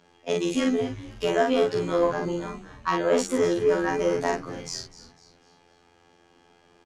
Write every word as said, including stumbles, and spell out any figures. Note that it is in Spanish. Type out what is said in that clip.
En diciembre quedó abierto un nuevo camino al oeste del río Grande de Tárcoles.